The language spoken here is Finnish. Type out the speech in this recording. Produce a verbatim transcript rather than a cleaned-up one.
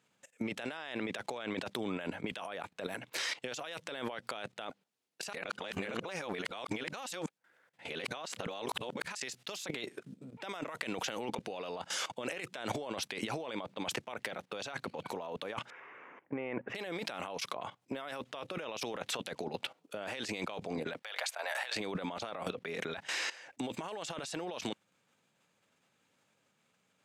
mitä näen, mitä koen, mitä tunnen, mitä ajattelen. Ja jos ajattelen vaikka, että siis tossakin tämän rakennuksen ulkopuolella on erittäin huonosti ja huolimattomasti parkkeerattuja sähköpotkulautoja, niin siinä ei ole mitään hauskaa. Ne aiheuttaa todella suuret sote-kulut Helsingin kaupungille pelkästään ja Helsingin Uudenmaan sairaanhoitopiirille. Mutta mä haluan saada sen ulos mun